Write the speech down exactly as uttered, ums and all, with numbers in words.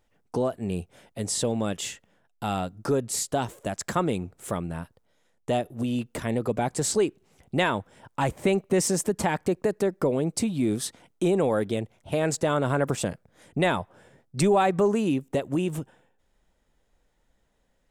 gluttony and so much uh, good stuff that's coming from that, that we kind of go back to sleep. Now, I think this is the tactic that they're going to use in Oregon, hands down one hundred percent. Now, do I believe that we've